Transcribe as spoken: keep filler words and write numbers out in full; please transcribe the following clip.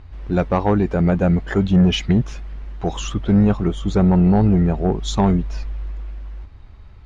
La parole est à Madame Claudine Schmid, pour soutenir le sous-amendement numéro cent huit.